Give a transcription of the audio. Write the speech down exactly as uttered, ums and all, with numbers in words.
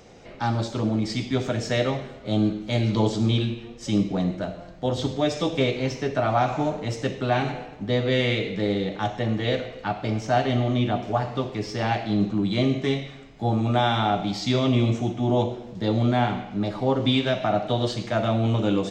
a nuestro municipio fresero en el dos mil cincuenta. Por supuesto que este trabajo, este plan debe de atender a pensar en un Irapuato que sea incluyente, con una visión y un futuro de una mejor vida para todos y cada uno de los